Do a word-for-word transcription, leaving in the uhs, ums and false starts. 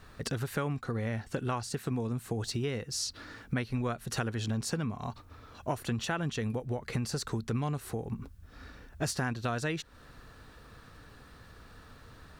of a film career that lasted for more than forty years, making work for television and cinema, often challenging what Watkins has called the monoform, a standardisation